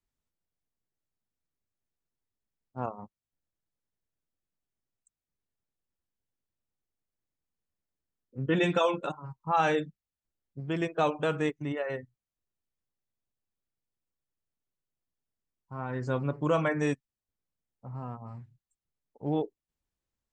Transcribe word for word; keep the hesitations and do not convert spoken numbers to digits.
हाँ billing counter. हाँ billing counter देख लिया है। हाँ ये सब ना पूरा मैंने। हाँ वो